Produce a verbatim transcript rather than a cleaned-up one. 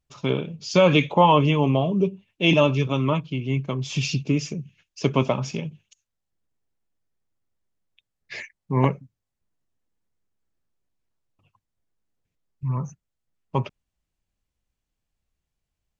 euh, ce avec quoi on vient au monde et l'environnement qui vient comme susciter ce, ce potentiel. Ouais, ouais. En tout-